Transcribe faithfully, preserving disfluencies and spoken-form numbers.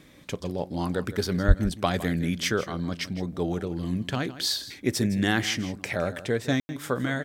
took a lot longer because Americans, by their nature, are much more go-it-alone types. It's a national character thing for Americans.